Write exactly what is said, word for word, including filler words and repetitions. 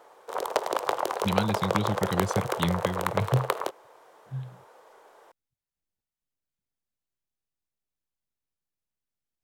Animales, incluso creo que había serpientes, bro.